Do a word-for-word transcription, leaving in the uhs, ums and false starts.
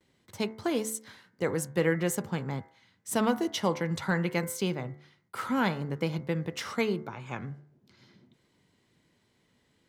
take place, there was bitter disappointment. Some of the children turned against Stephen, crying that they had been betrayed by him.